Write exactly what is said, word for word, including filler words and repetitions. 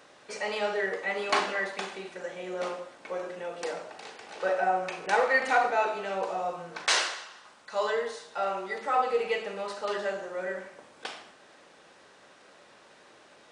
Any other, any ordinary speed feed for the Halo or the Pinocchio. But um, now we're going to talk about, you know, um, colors. Um, you're probably going to get the most colors out of the rotor.